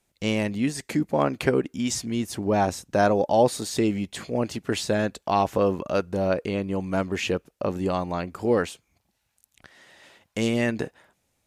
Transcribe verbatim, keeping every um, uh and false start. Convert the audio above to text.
and use the coupon code East Meets West. That'll also save you twenty percent off of uh, the annual membership of the online course. And